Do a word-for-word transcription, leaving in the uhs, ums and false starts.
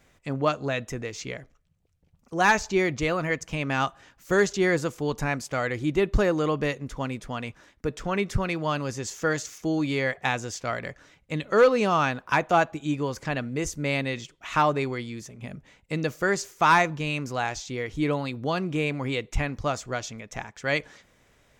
and what led to this year. Last year, Jalen Hurts came out, first year as a full-time starter. He did play a little bit in twenty twenty, but twenty twenty-one was his first full year as a starter. And early on, I thought the Eagles kind of mismanaged how they were using him. In the first five games last year, he had only one game where he had ten plus rushing attacks, right?